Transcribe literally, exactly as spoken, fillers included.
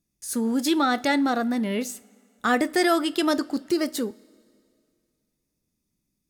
സൂചി മാറ്റാൻ മറന്ന നഴ്സ് അടുത്ത രോഗിക്കും അത് കുത്തിവെച്ചു.